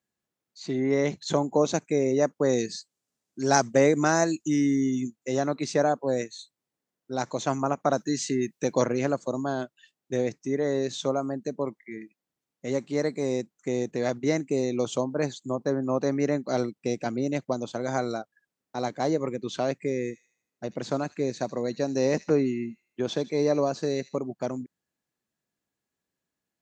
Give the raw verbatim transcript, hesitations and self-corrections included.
Sí, es- son cosas que ella pues las ve mal y ella no quisiera pues las cosas malas para ti. Si te corrige la forma de vestir es solamente porque ella quiere que, que te veas bien, que los hombres no te, no te miren al que camines cuando salgas a la, a la calle, porque tú sabes que hay personas que se aprovechan de esto y yo sé que ella lo hace es por buscar un